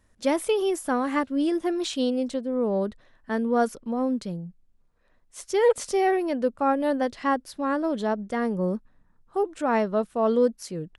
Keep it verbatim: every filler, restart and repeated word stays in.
Jesse, he saw, had wheeled the machine into the road and was mounting. Still staring at the corner that had swallowed up Dangle, Hoopdriver followed suit.